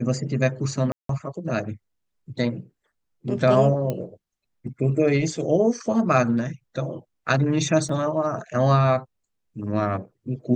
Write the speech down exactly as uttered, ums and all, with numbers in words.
que você estiver cursando uma faculdade, entende? entendi. Então, tudo isso, ou formado, né? Então, administração é uma, é uma, uma, um curso